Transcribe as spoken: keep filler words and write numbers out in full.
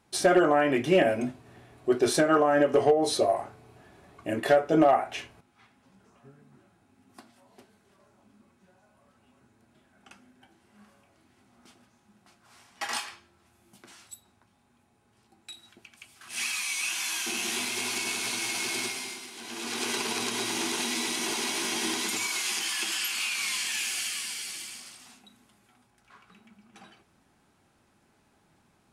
Center line again with the center line of the hole saw and cut the notch.